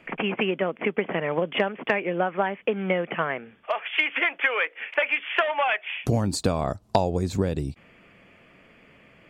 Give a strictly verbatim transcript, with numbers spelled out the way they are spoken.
T C Adult Super Center will jumpstart your love life in no time. Oh, she's into it. Thank you so much. Porn star, always ready.